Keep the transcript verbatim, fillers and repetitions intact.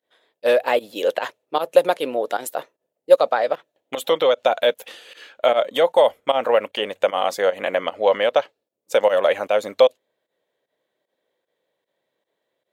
ö, äijiltä. Mä ajattelin, että mäkin muutan sitä joka päivä. Musta tuntuu, että, että ö, joko mä oon ruvennut kiinnittämään asioihin enemmän huomiota. Se voi olla ihan täysin totta.